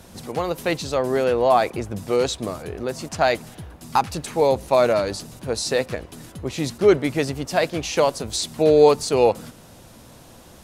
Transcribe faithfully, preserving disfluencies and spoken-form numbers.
But one of the features I really like is the burst mode. It lets you take up to twelve photos per second, which is good because if you're taking shots of sports or